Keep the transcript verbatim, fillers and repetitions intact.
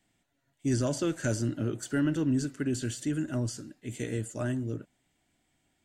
He is also a cousin of experimental music producer Steven Ellison, aka Flying Lotus.